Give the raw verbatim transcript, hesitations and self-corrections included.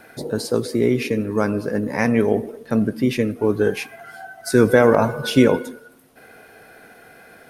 Association runs an annual competition called the Silvera Shield.